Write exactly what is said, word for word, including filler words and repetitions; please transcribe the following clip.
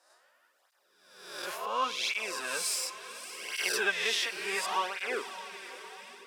To follow Jesus into the mission he is calling you.